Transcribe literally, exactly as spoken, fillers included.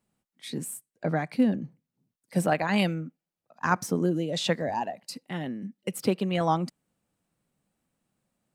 which is a raccoon. Because like I am absolutely a sugar addict, and it's taken me a long time.